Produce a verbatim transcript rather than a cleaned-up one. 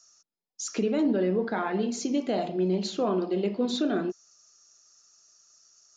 Scrivendo le vocali si determina il suono delle consonanti.